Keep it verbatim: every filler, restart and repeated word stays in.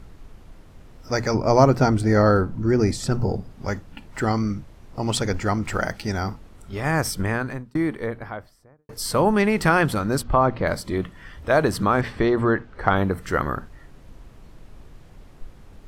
like a, a lot of times they are really simple, like drum, almost like a drum track, you know? Yes, man. And dude, it, I've said it so many times on this podcast, dude. That is my favorite kind of drummer.